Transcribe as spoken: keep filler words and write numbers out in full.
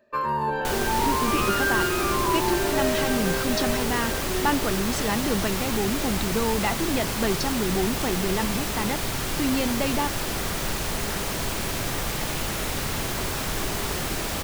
Thưa quý vị và các bạn, kết thúc năm hai nghìn không trăm hai mươi ba, Ban Quản lý Dự án Đường vành đai bốn vùng thủ đô đã tiếp nhận bảy trăm mười bốn phẩy mười lăm ha đất. Tuy nhiên, đây đa